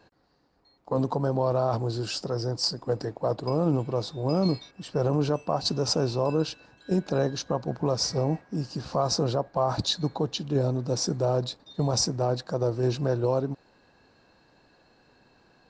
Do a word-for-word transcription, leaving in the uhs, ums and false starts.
Quando comemorarmos os trezentos e cinquenta e quatro anos no próximo ano, esperamos já parte dessas obras entregues para a população e que façam já parte do cotidiano da cidade, de uma cidade cada vez melhor.